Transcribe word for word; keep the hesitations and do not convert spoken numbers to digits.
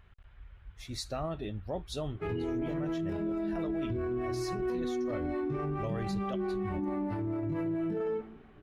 She starred in Rob Zombie's reimagining of Halloween as Cynthia Strode, Laurie's adopted mother.